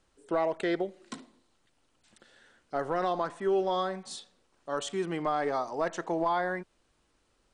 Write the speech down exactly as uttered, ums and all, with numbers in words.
throttle cable. I've run all my fuel lines, or excuse me, my uh, electrical wiring.